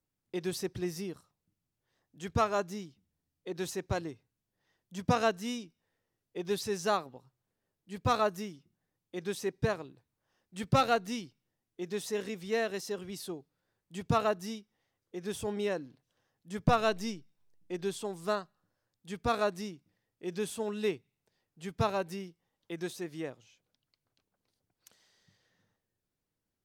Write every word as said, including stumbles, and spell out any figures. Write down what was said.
et de ses plaisirs, du paradis et de ses palais, du paradis et de ses arbres, du paradis et de ses perles, du paradis et de ses rivières et ses ruisseaux, du paradis et de son miel, du paradis et de son vin, du paradis et de son lait, du paradis et de ses vierges.